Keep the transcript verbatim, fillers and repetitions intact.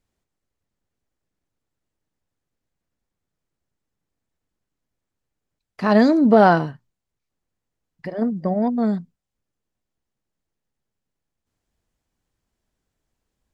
Caramba! Grandona.